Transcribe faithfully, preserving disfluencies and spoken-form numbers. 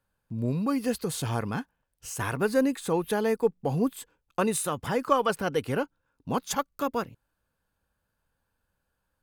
मुम्बई जस्तो सहरमा सार्वजनिक शौचालयको पहुँच अनि सफाइको अवस्था देखेर म छक्क परेँ।